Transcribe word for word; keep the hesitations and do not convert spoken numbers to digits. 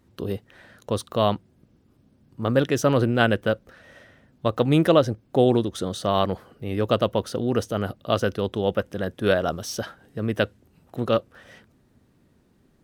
koska mä melkein sanoisin näin, että vaikka minkälaisen koulutuksen on saanut, niin joka tapauksessa uudestaan ne asiat joutuu opettelemaan työelämässä. Ja mitä, kuinka